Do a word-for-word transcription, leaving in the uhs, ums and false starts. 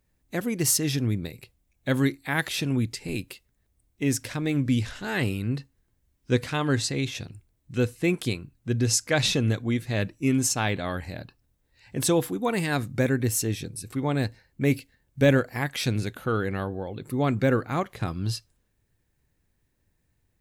Every decision we make, every action we take is coming behind the conversation, the thinking, the discussion that we've had inside our head. And so if we want to have better decisions, if we want to make better actions occur in our world, if we want better outcomes,